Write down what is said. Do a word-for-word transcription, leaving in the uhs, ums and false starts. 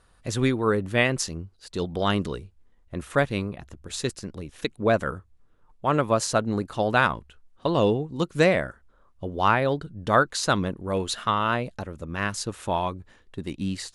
As we were advancing, still blindly, and fretting at the persistently thick weather, one of us suddenly called out, "Hello, look there!" A wild, dark summit rose high out of the mass of fog to the east